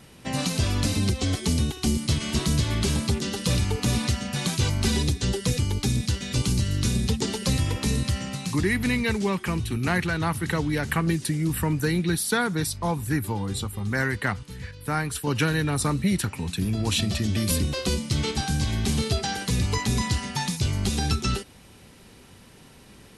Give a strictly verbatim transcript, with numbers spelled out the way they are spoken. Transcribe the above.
Good evening and welcome to Nightline Africa. We are coming to you from the English service of The Voice of America. Thanks for joining us. I'm Peter Clottey in Washington, D C.